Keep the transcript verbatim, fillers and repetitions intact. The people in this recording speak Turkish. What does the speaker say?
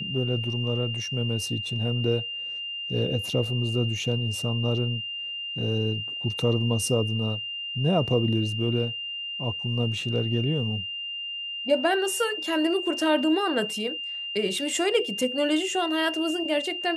böyle durumlara düşmemesi için hem de e, etrafımızda düşen insanların e, kurtarılması adına ne yapabiliriz? Böyle aklına bir şeyler geliyor mu? Ya ben nasıl kendimi kurtardığımı anlatayım. E, şimdi şöyle ki teknoloji şu an hayatımızın gerçekten